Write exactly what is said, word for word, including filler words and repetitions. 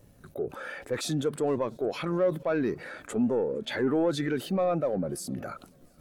백신 접종을 받고 하루라도 빨리 좀 더 자유로워지기를 희망한다고 말했습니다.